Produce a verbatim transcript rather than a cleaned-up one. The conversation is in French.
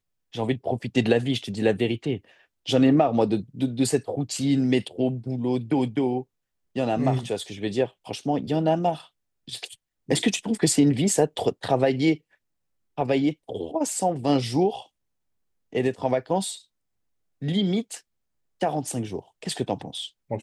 J'ai envie de profiter de la vie, je te dis la vérité. J'en ai marre, moi, de, de, de cette routine, métro, boulot, dodo. Il y en a marre, tu Hmm. vois ce que je veux dire? Franchement, il y en a marre. Est-ce que tu trouves que c'est une vie, ça, de tra- travailler, travailler trois cent vingt jours et d'être en vacances, limite quarante-cinq jours? Qu'est-ce que tu en penses?